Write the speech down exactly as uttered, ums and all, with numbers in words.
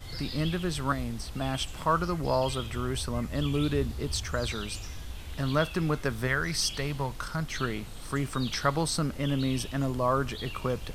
At the end of his reign, smashed part of the walls of Jerusalem and looted its treasures, and left him with a very stable country, free from troublesome enemies and a large equipped